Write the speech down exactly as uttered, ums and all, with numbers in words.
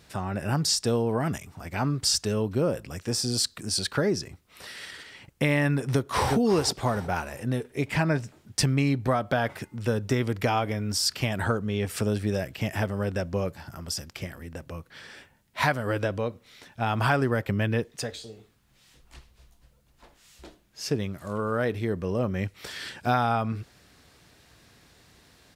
on it, and I'm still running. Like, I'm still good. Like, this is, this is crazy. And the coolest part about it, and it, it kind of, to me, brought back the David Goggins Can't Hurt Me. For those of you that can't haven't read that book, I almost said can't read that book. Haven't read that book. Um, highly recommend it. It's actually sitting right here below me. Um,